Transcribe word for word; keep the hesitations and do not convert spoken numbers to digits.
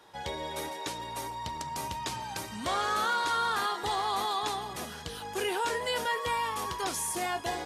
Мамо, пригорни мене до себе.